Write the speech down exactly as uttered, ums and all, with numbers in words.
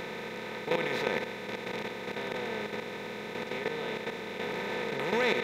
What would you say? Great.